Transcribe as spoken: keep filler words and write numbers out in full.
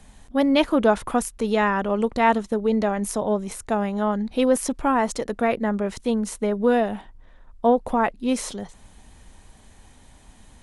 When Nekhludoff crossed the yard or looked out of the window and saw all this going on, he was surprised at the great number of things there were, all quite useless.